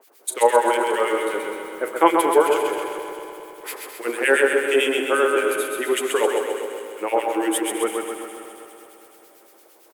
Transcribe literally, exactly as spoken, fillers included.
Star-Wind rose and have come to worship him. When Herod the king heard this, he was troubled, and all Jerusalem with him.